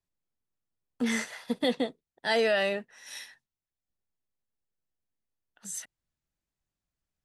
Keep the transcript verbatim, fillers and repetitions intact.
ايوه ايوه. بس